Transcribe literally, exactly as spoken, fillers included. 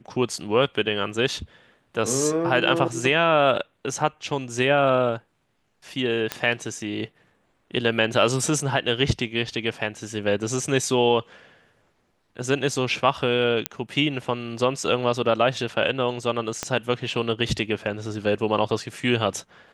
coolsten Worldbuilding an sich. Das halt einfach Ähm, sehr, es hat schon sehr viel Fantasy-Elemente. Also es ist halt eine richtige, richtige Fantasy-Welt. Es ist nicht so, es sind nicht so schwache Kopien von sonst irgendwas oder leichte Veränderungen, sondern es ist halt wirklich schon eine richtige Fantasy-Welt, wo man auch das Gefühl hat,